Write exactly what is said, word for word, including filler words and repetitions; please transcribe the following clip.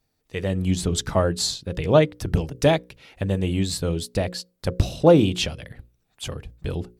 They then use those cards that they like to build a deck, and then they use those decks to play each other. Sword, build,